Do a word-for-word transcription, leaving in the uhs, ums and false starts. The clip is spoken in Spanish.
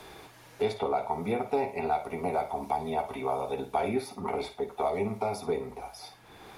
Esto la convierte en la primera compañía privada del país respecto a ventas ventas.